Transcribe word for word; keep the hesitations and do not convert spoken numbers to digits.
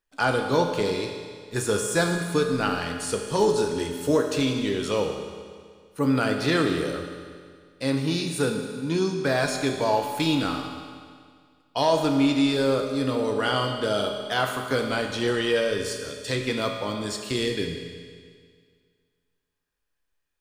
Adegoke is a seven foot nine, supposedly fourteen years old, from Nigeria, and he's a new basketball phenom. All the media, you know, around uh, Africa and Nigeria is uh, taken up on this kid, and